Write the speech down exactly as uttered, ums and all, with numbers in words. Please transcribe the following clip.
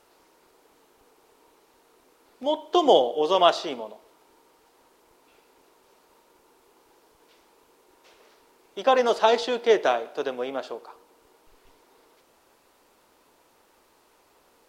最もおぞましいもの。怒りの最終形態とでも言いましょうか。